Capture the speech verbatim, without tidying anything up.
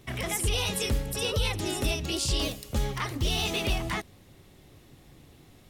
Ярко светит, где нет везде пищи. Ах, бе-бе-бе.